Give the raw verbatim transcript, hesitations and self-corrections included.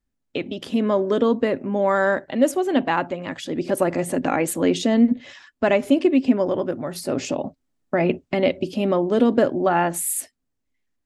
it became a little bit more, and this wasn't a bad thing actually, because like I said, the isolation, but I think it became a little bit more social, right? And it became a little bit less